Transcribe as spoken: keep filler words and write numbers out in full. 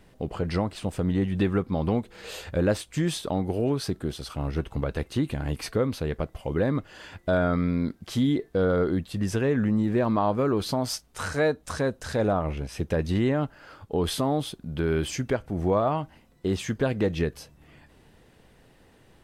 auprès de gens qui sont familiers du développement. Donc euh, l'astuce, en gros, c'est que ce sera un jeu de combat tactique, un X COM, ça y a pas de problème, euh, qui euh, utiliserait l'univers Marvel au sens très très très large, c'est-à-dire au sens de super pouvoirs et super gadgets.